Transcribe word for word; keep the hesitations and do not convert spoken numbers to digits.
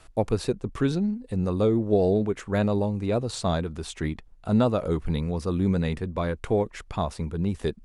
Opposite the prison, in the low wall which ran along the other side of the street, another opening was illuminated by a torch passing beneath it.